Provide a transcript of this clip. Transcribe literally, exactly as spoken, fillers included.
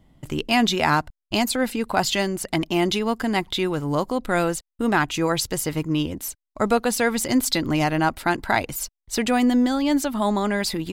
The Angie app, answer a few questions, and Angie will connect you with local pros who match your specific needs. Or book a service instantly at an upfront price. So join the millions of homeowners who